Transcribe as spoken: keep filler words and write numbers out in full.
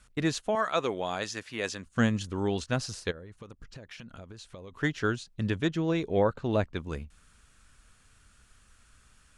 It is far otherwise if he has infringed the rules necessary for the protection of his fellow creatures, individually or collectively.